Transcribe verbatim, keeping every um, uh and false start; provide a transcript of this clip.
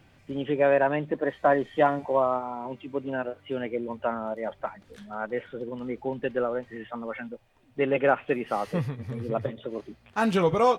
significa veramente prestare il fianco a un tipo di narrazione che è lontana dalla realtà. Insomma, adesso secondo me Conte e De Laurentiis si stanno facendo delle grasse risate, la penso così. Angelo, però